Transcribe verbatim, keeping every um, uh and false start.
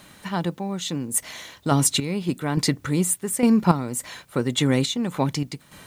had abortions. Last year, he granted priests the same powers for the duration of what he